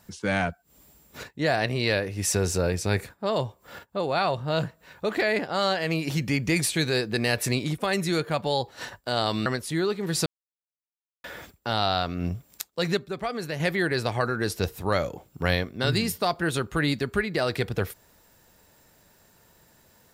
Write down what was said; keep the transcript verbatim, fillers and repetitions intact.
What's that? Yeah, and he uh, he says uh, he's like, oh, oh wow, uh, okay, uh, and he, he digs through the, the nets and he, he finds you a couple. Um, so you're looking for some. Um, like the the problem is the heavier it is, the harder it is to throw. Right now, mm-hmm. these Thopters are pretty. They're pretty delicate, but they're